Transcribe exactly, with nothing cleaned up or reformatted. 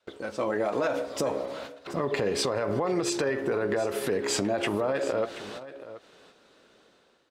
That's all we got left. So, okay, so I have one mistake that I've got to fix, and that's right up.